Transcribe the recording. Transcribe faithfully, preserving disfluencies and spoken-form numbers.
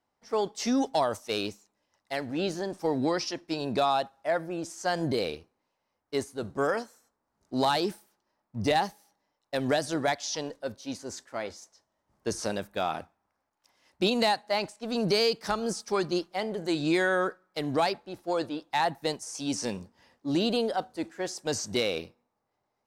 central to our faith and reason for worshiping God every Sunday is the birth, life, death, and resurrection of Jesus Christ, the Son of God. Being that Thanksgiving Day comes toward the end of the year and right before the Advent season, leading up to Christmas Day,